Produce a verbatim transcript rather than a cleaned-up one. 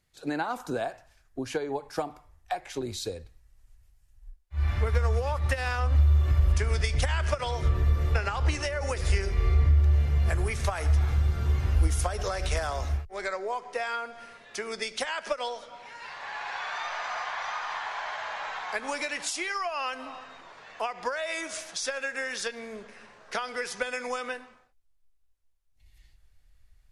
And then after that, we'll show you what Trump actually said. We're going to walk down to the Capitol, and I'll be there with you. And we fight. We fight like hell. We're going to walk down to the Capitol, and we're going to cheer on our brave senators and congressmen and women.